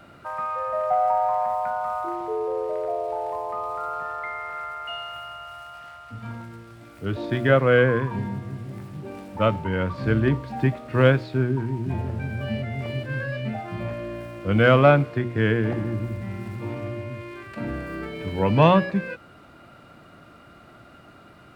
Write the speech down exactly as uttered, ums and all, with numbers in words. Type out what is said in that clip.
A cigarette that bears a lipstick dresser, an airline ticket to romantic